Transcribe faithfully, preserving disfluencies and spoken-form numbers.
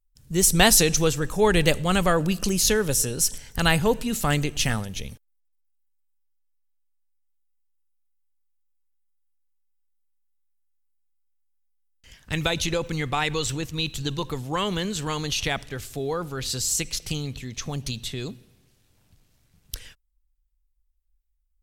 This message was recorded at one of our weekly services, and I hope you find it challenging. I invite you to open your Bibles with me to the book of Romans, Romans chapter four, verses sixteen through twenty-two.